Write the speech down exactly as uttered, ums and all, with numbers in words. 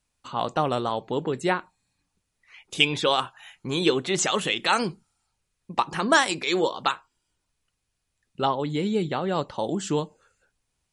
跑到了老伯伯家。听说你有只小水缸，把它卖给我吧。老爷爷摇摇头说：